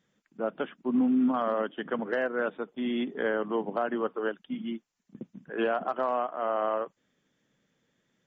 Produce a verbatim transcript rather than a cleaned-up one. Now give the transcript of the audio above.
د تش په نوم چې کوم غیر ریاستي لوبغاړي ورته ویل کیږي یا هغه